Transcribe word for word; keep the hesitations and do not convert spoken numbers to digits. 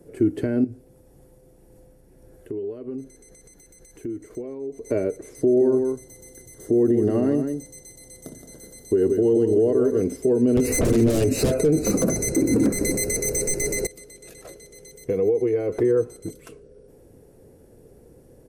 two ten, two eleven, two twelve at four forty-nine. We have boiling water in four minutes, twenty-nine seconds. And what we have here, oops,